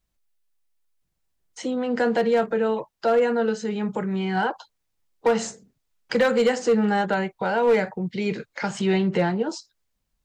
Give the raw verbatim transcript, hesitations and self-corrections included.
Sí, me encantaría, pero todavía no lo sé bien por mi edad. Pues creo que ya estoy en una edad adecuada, voy a cumplir casi veinte años.